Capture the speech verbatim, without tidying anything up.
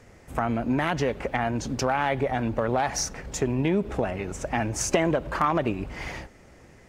From magic and drag and burlesque to new plays and stand-up comedy,